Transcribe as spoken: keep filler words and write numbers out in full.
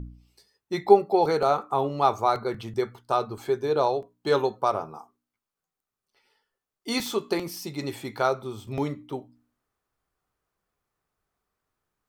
e concorrerá a uma vaga de deputado federal pelo Paraná. Isso tem significados muito